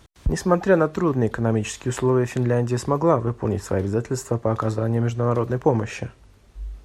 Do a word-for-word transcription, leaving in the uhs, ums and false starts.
Несмотря на трудные экономические условия, Финляндия смогла выполнить свои обязательства по оказанию международной помощи.